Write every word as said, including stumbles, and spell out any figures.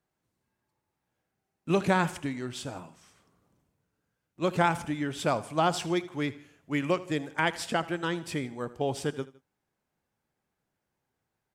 Look after yourself. Look after yourself. Last week we, we looked in Acts chapter nineteen where Paul said to